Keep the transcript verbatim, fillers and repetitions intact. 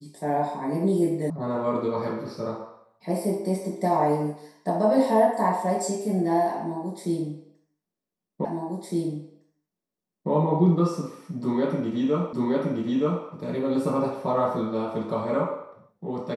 بصراحة عجبني جدا. انا برضو بحبه الصراحه. حس التيست بتاعه عالي. طب باب الحرارة بتاع الفرايد تشيكن ده موجود فين؟ موجود فين؟ هو موجود بس في دمياط الجديده دمياط الجديده تقريبا، لسه فاتح فرع في ال- في القاهره.